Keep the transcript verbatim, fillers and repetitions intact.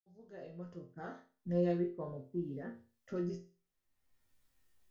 Okuvuga emmotoka n'eyabika omupiira togi